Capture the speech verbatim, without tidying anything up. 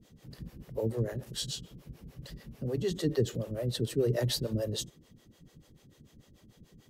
over x. And we just did this one, right? So it's really x to the minus